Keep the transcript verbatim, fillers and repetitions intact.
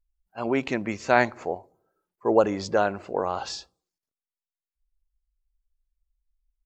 And we can be thankful for what He's done for us.